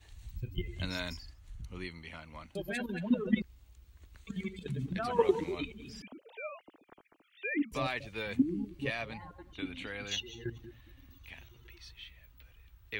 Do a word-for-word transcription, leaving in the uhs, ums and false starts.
And then we're leaving behind one. So family, one of the reasons you should it's a broken one. Bye to the cabin, to the trailer. God, piece of shit, but it,